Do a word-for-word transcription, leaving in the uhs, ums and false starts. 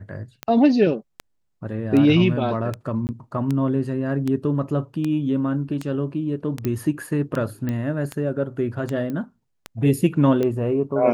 Attach. समझ रहे हो? अरे तो यार यही हमें बात बड़ा है। कम कम नॉलेज है यार, ये तो मतलब कि ये मान के चलो कि ये तो बेसिक से प्रश्न है वैसे अगर देखा जाए ना। बेसिक नॉलेज है ये तो। हाँ